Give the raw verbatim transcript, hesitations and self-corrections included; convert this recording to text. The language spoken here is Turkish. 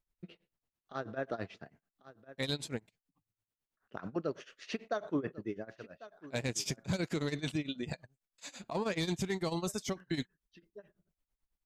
Albert Einstein. Albert Alan Turing. Lan burada şıklar kuvvetli değil arkadaşlar. Evet, şıklar kuvvetli değildi yani. Ama Alan Turing olması çok büyük.